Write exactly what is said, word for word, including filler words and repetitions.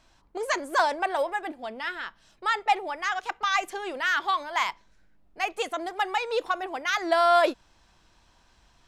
มึงสรรเสริญมันเหรอว่ามันเป็นหัวหน้ามันเป็นหัวหน้าก็แค่ป้ายชื่ออยู่หน้าห้องนั่นแหละในจิตสำนึกมันไม่มีความเป็นหัวหน้าเลย